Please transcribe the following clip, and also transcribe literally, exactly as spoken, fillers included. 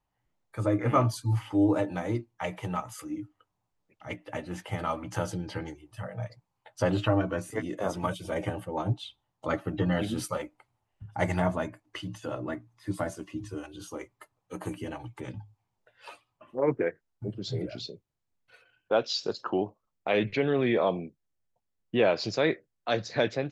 Because like if I'm too full at night, I cannot sleep. I, I just can't. I'll be tossing and turning the entire night. So I just try my best to eat as much as I can for lunch. Like for dinner, it's mm-hmm. just like I can have like pizza, like two slices of pizza and just like a cookie, and I'm good. Okay, interesting, yeah. interesting. That's that's cool. I generally um, yeah, since I I, I tend